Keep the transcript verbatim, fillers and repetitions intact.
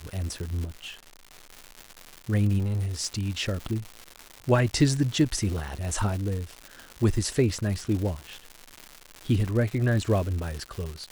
answered Much, reining in his steed sharply. "Why, 'tis the gypsy lad, as I live, with his face nicely washed." He had recognized Robin by his clothes,